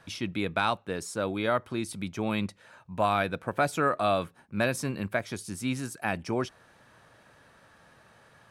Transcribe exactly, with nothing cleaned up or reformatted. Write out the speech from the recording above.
should be about this. So we are pleased to be joined by the professor of medicine, infectious diseases at George.